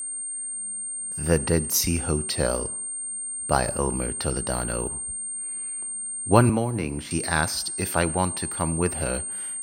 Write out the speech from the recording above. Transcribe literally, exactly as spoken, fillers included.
The Dead Sea Hotel by Omer Toledano. One morning she asked if I want to come with her